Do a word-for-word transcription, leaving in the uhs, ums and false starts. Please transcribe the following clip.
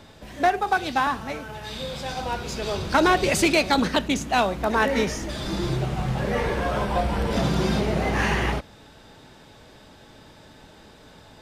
Meron pa bang iba? May... Yung sa kamatis naman. Kamatis, sige, kamatis daw, kamatis.